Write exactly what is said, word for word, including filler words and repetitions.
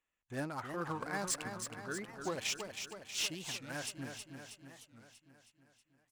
Then I heard her ask him the very question she had asked me.